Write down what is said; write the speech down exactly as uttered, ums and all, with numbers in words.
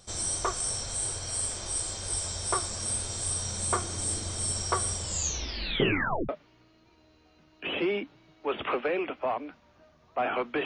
She was prevailed upon by her bishop